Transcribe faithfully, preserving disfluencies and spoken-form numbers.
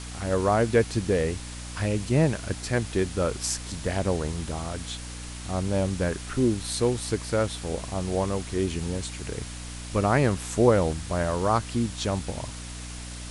I arrived at today, I again attempted the skedaddling dodge on them that proved so successful on one occasion yesterday, but I am foiled by a rocky jump-off.